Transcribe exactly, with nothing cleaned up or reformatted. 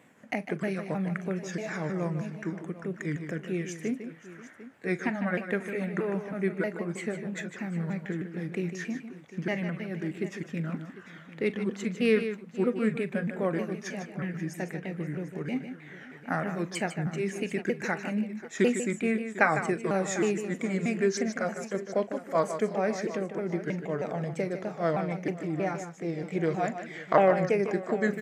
একটা ভাইয়া কমেন্ট করেছে how long two to get the TSC. তো এখানে আমার একটা ফ্রেন্ডও রিপ্লাই করেছে এবং সাথে আমিও একটা রিপ্লাই দিয়েছি, জানি না ভাইয়া দেখেছে কিনা। তো এটা হচ্ছে গিয়ে পুরোপুরি ডিপেন্ড করে হচ্ছে আপনার ভিসা ক্যাটাগরির উপরে, আর হচ্ছে আপনি যে সিটিতে থাকেন সেই সিটির কাজ, সেই সিটির ইমিগ্রেশন কাজটা কত ফাস্ট হয় সেটার উপর ডিপেন্ড করে। অনেক জায়গাতে হয় অনেক ধীরে আসতে ধীরে হয়, আর অনেক জায়গাতে খুবই